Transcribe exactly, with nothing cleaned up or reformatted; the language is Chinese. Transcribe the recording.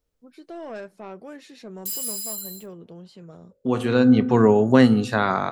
不知道哎，法棍是什么？不能放很久的东西吗？我觉得你不如问一下